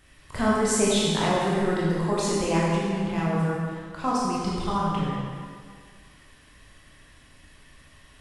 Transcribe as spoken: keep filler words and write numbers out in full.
Conversation I overheard in the course of the afternoon, however, caused me to ponder.